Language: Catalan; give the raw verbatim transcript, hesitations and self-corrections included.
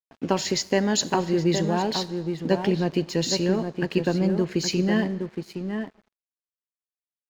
dels sistemes audiovisuals de climatització, equipament d'oficina